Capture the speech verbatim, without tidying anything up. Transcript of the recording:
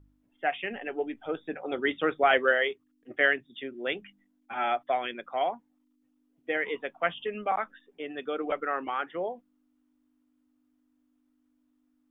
session, and it will be posted on the Resource Library and Fair Institute link uh, following the call. There is a question box in the GoToWebinar module.